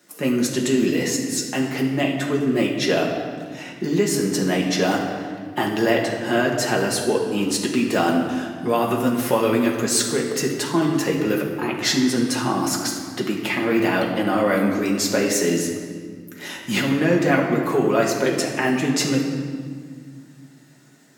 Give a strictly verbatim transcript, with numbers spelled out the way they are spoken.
things to do lists and connect with nature. Listen to nature and let her tell us what needs to be done, rather than following a prescriptive timetable of actions and tasks to be carried out in our own green spaces. You'll no doubt recall I spoke to Andrew Timothy